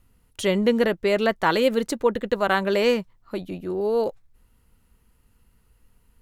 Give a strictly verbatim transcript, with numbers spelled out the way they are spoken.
ட்ரெண்ட்ங்கிற பேர்ல தலைய விரிச்சு போட்டுக்கிட்டு வராங்களே, அய்யய்யோ.